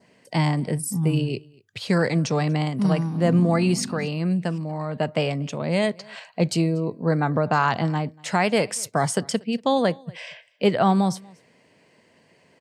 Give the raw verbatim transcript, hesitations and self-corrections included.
and it's mm. the pure enjoyment. Mm. Like the more you scream, the more that they enjoy it. I do remember that. And I try to express it to people. Like it almost